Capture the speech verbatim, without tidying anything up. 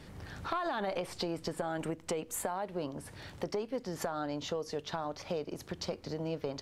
Highliner S G is designed with deep side wings. The deeper design ensures your child's head is protected in the event